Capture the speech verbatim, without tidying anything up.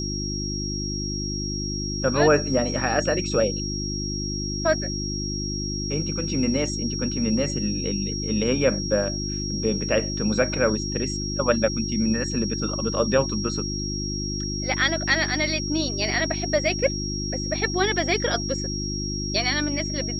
طب هو بس. يعني هسألك سؤال. اتفضل. انت كنت من الناس انت كنت من الناس اللي, اللي هي ب... ب... بتاعت مذاكرة وستريس ده، ولا كنت من الناس اللي بت... بتقضيها وتتبسط؟ لا، انا انا انا الاثنين، يعني انا بحب اذاكر، بس بحب وانا بذاكر اتبسط. يعني انا من الناس اللي